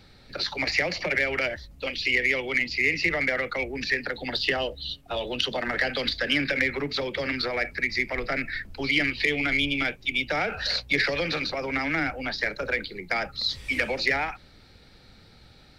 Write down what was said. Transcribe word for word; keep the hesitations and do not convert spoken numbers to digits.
dels comercials per veure doncs, si hi havia alguna incidència i vam veure que algun centre comercial, algun supermercat, doncs, tenien també grups autònoms elèctrics i, per tant, podien fer una mínima activitat i això doncs, ens va donar una, una certa tranquil·litat. I llavors ja